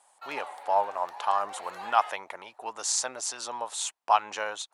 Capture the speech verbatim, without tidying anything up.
We have fallen on times when nothing can equal the cynicism of spongers.